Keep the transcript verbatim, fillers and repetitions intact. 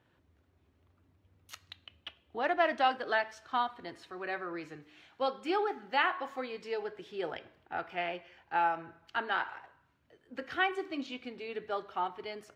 What about a dog that lacks confidence for whatever reason? Well, deal with that before you deal with the healing, okay? Um, I'm not... The kinds of things you can do to build confidence